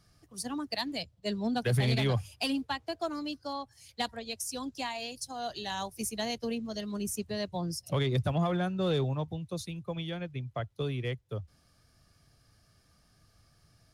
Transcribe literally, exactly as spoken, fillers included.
el crucero más grande del mundo. Que Definitivo. Está el impacto económico, la proyección que ha hecho la Oficina de Turismo del municipio de Ponce. Ok, estamos hablando de uno punto cinco millones de impacto directo.